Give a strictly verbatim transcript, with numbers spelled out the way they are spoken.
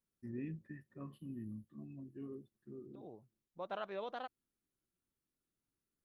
Presidente de Estados Unidos. Tomo yo esto. Tú, vota rápido, vota rápido.